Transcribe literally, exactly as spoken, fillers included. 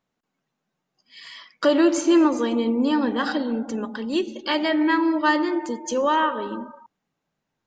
Qlut timẓin-nni daxel n tmeqlit, alamma uɣalent d tiwraɣin.